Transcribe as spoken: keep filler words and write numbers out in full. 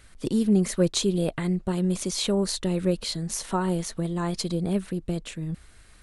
The evenings were chilly, and by Missus Shaw's directions fires were lighted in every bedroom.